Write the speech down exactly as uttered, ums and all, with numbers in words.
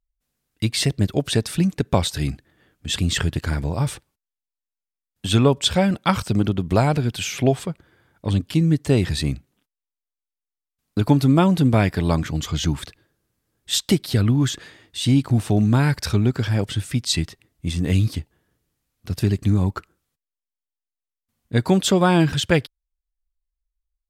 Ik zet met opzet flink de pas erin. Misschien schud ik haar wel af. Ze loopt schuin achter me door de bladeren te sloffen als een kind met tegenzin. Er komt een mountainbiker langs ons gezoefd. Stikjaloers zie ik hoe volmaakt gelukkig hij op zijn fiets zit, in zijn eentje. Dat wil ik nu ook. Er komt zowaar een gesprek.